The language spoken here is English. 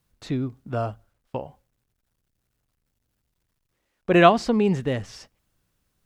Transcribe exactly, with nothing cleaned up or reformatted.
to the full. But it also means this.